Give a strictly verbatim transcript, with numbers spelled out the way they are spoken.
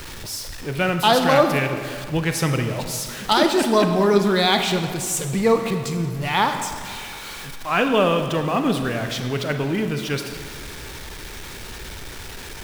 If Venom's distracted, love, we'll get somebody else. I just love Mordo's reaction that the symbiote can do that. I love Dormammu's reaction, which I believe is just